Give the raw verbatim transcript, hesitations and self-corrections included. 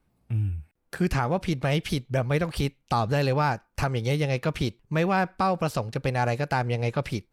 อืมคือถามว่าผิดไหมผิดแบบไม่ต้องคิดตอบได้เลยว่าทำอย่างเงี้ยยังไงก็ผิดไม่ว่าเป้าประสงค์จะเป็นอะไรก็ตามยังไงก็ผิด